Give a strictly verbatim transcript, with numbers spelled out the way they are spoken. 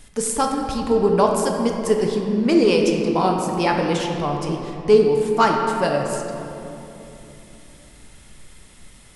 The Southern people will not submit to the humiliating demands of the Abolition Party. They will fight first.